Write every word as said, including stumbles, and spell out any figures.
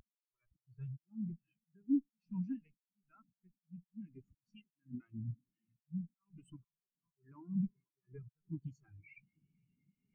Nous avons changé avec lui là, peut-être l'utilisation des Français en Allemagne. Il nous parle de son professeur de langue et de leurs apprentissages.